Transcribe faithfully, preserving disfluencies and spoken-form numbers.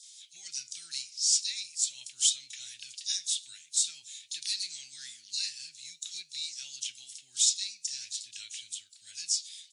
More than thirty states offer some kind of tax break, so depending on where you live, you could be eligible for state tax deductions or credits